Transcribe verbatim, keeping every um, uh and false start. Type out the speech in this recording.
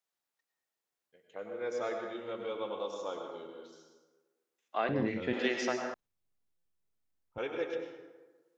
Kendine saygı duymayan bir adama nasıl saygı duyabilirsin? Aynen, ilk önce insan... Hani bir de